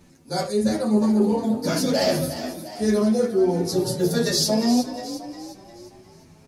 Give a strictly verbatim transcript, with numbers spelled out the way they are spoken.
Quand je lève, je fais des sons